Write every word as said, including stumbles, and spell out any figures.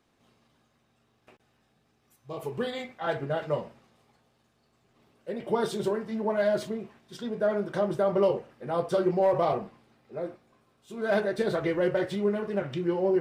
But for breeding, I do not know. Any questions or anything you want to ask me, just leave it down in the comments down below, and I'll tell you more about them. And I, as soon as I have that chance, I'll get right back to you and everything. I'll give you all the